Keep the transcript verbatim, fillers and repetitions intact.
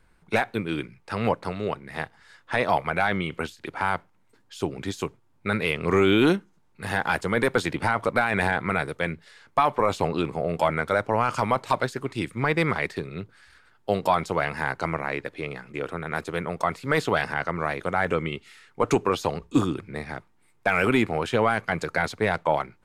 และอื่นๆทั้งหมดทั้งมวลนะฮะให้ออกมาได้มีประสิทธิภาพสูงที่สุดนั่นเองหรือนะฮะอาจจะไม่ได้ประสิทธิภาพก็ได้นะฮะมันอาจจะเป็นเป้าประสงค์อื่นขององค์กรนั้นก็ได้เพราะว่าคำว่า Top Executive ไม่ได้หมายถึงองค์กรแสวงหากำไรแต่เพียงอย่างเดียวเท่านั้นอาจจะเป็นองค์กรที่ไม่แสวงหากำไรก็ได้โดยมีวัตถุประสงค์อื่นนะครับแต่อะไรก็ดีผมเชื่อว่าการจัดการทรัพยากร